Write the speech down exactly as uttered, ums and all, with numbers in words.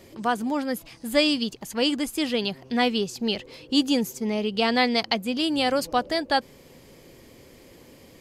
возможность заявить о своих достижениях на весь мир. Единственное региональное отделение Роспатента